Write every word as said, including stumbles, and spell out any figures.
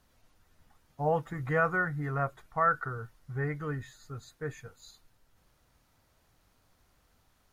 Altogether, he left Parker vaguely suspicious.